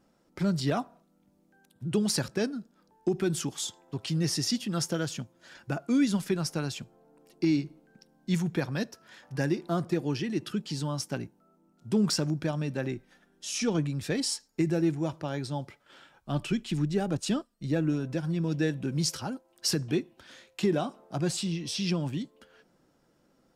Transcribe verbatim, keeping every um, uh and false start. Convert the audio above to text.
plein d'I A, dont certaines open source, donc qui nécessitent une installation. Bah, eux, ils ont fait l'installation. Et ils vous permettent d'aller interroger les trucs qu'ils ont installés. Donc, ça vous permet d'aller sur Hugging Face et d'aller voir, par exemple, un truc qui vous dit « Ah bah tiens, il y a le dernier modèle de Mistral, sept B, qui est là. Ah bah si, si j'ai envie,